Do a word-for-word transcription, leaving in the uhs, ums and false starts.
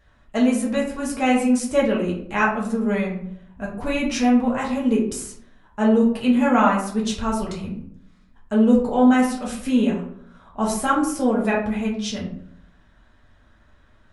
Elizabeth was gazing steadily out of the room, a queer tremble at her lips, a look in her eyes which puzzled him, a look almost of fear, of some sort of apprehension.